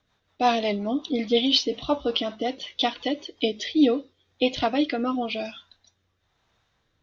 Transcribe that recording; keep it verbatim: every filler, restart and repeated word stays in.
Parallèlement, il dirige ses propres quintettes, quartets et trios et travaille comme arrangeur.